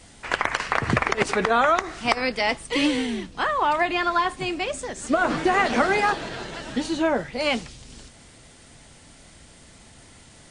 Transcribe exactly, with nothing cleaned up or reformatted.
Hey, Spadaro. Hey, Radetzky. Wow, already on a last-name basis. Mom, Dad, hurry up. This is her, Ann.